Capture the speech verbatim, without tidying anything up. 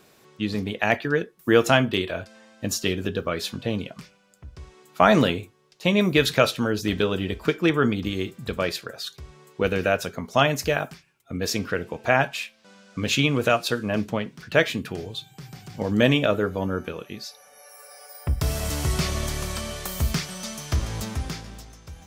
using the accurate, real-time data and state of the device from Tanium. Finally, Tanium gives customers the ability to quickly remediate device risk, whether that's a compliance gap, a missing critical patch, a machine without certain endpoint protection tools, or many other vulnerabilities.